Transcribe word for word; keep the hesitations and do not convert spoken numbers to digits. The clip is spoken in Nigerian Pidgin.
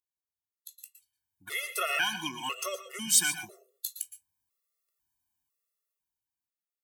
Green triangle on top blue circle.